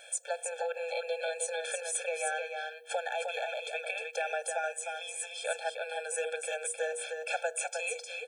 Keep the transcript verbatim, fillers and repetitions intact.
Das Blatt wurden in den neunzehnhundertfünfziger Jahren von I B M entwickelt. Damals waren sie riesig und hatten eine sehr begrenzte Kapazität.